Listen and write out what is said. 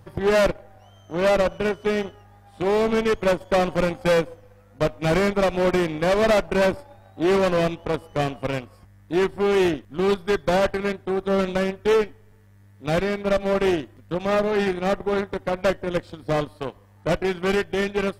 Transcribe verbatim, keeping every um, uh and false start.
Here we are addressing so many press conferences, but Narendra Modi never addressed even one press conference. If we lose the battle in two thousand nineteen, Narendra Modi tomorrow he is not going to conduct elections also. That is very dangerous